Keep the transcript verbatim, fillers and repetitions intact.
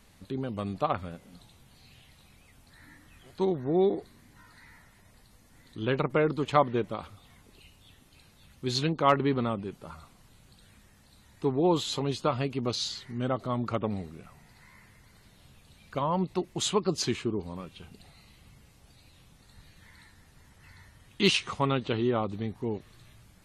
मिट्टी में बनता है तो वो लेटर पैड तो छाप देता है, विजिटिंग कार्ड भी बना देता है, तो वो समझता है कि बस मेरा काम खत्म हो गया। काम तो उस वक्त से शुरू होना चाहिए। इश्क होना चाहिए आदमी को